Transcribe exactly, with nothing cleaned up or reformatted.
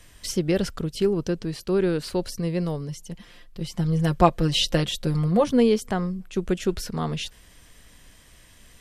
в себе раскрутил вот эту историю собственной виновности. То есть, там, не знаю, папа считает, что ему можно есть там чупа-чупсы, мама считает.